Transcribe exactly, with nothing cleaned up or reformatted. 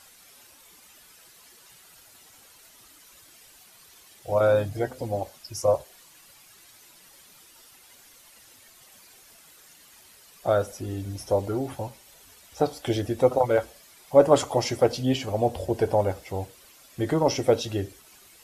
Ouais, exactement, c'est ça. Ah, c'est une histoire de ouf, hein. Ça, parce que j'étais tête en l'air. En fait, moi, je- quand je suis fatigué, je suis vraiment trop tête en l'air, tu vois. Mais que quand je suis fatigué.